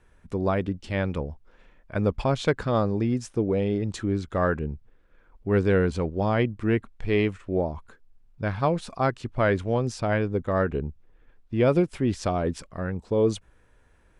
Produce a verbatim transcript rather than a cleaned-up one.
the lighted candle, and the Pasha Khan leads the way into his garden, where there is a wide brick-paved walk. The house occupies one side of the garden. The other three sides are enclosed